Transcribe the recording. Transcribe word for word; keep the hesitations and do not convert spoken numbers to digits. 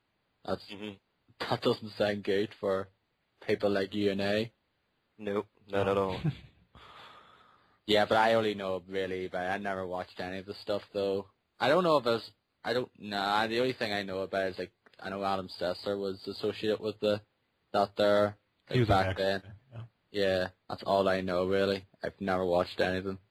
That's mm-hmm. that doesn't sound good for people like you and I. Nope, not at all. Yeah, but I only know really, but I never watched any of the stuff though. I don't know if there's, I don't, nah, the only thing I know about is like, I know Adam Sessler was associated with the, that there, like back then. Yeah. yeah, that's all I know really. I've never watched any of them.